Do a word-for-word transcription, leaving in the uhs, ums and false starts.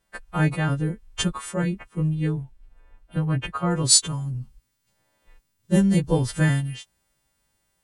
I gather, took fright from you and went to Cardlestone. Then they both vanished.